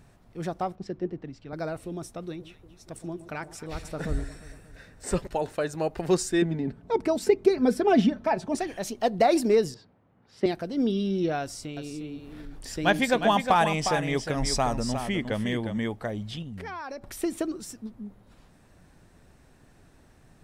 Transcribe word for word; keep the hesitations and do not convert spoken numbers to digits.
eu já tava com setenta e três quilos. A galera falou, mas você tá doente, você tá fumando crack, sei lá o que você tá fazendo. São Paulo faz mal pra você, menino. Não, porque eu sei que... Mas você imagina... Cara, você consegue... Assim, é dez meses. Sem academia, sem... Assim, sem mas fica sem, com a aparência, aparência meio cansada, meio cansada, não fica? Não meio, fica? meio caidinho? Cara, é porque você... você, você